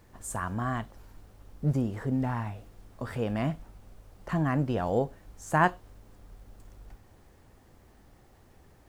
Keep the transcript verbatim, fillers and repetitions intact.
สามารถดีขึ้นได้โอเคไหมถ้างั้นเดี๋ยวสัก